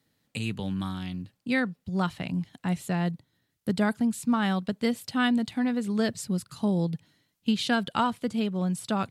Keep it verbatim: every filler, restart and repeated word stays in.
able mind. You're bluffing, I said. The Darkling smiled, but this time the turn of his lips was cold. He shoved off the table and stalked